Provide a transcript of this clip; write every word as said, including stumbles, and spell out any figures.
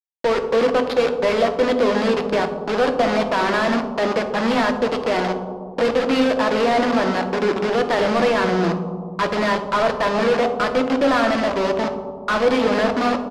ഒരു പക്ഷേ വെള്ളത്തിന് തോന്നിയിരിക്കാം ഇവർ തന്നെ കാണാനും തന്റെ ഭംഗി ആസ്വദിക്കാനും പ്രകൃതിയെ അറിയാനും വന്ന ഒരു യുവതലമുറയാണെന്നും അതിനാൽ അവർ തങ്ങളുടെ അതിഥികളാണെന്ന ബോധം അവരിൽ ഉണർന്നോ